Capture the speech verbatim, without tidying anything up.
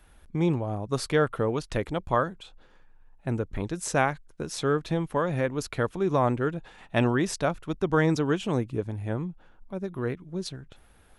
Meanwhile, the Scarecrow was taken apart, and the painted sack that served him for a head was carefully laundered and restuffed with the brains originally given him by the Great Wizard.